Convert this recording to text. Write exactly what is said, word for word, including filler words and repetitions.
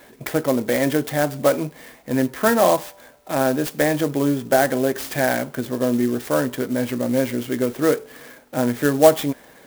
and click on the Banjo Tabs button, and then print off uh, this Banjo Blues Bag of Licks tab, because we're going to be referring to it measure by measure as we go through it. Um, if you're watching